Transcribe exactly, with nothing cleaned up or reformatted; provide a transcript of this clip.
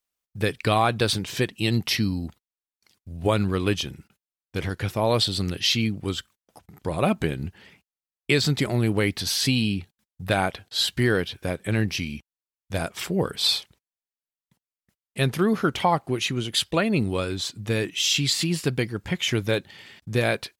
that God doesn't fit into one religion, that her Catholicism that she was brought up in isn't the only way to see that spirit, that energy, that force. And through her talk, what she was explaining was that she sees the bigger picture, that that